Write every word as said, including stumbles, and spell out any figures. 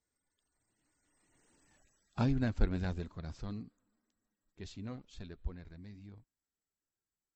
Hay una enfermedad del corazón que si no se le pone remedio,